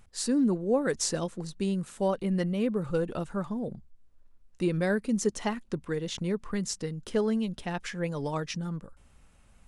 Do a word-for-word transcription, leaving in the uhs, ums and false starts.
Soon the war itself was being fought in the neighborhood of her home. The Americans attacked the British near Princeton, killing and capturing a large number.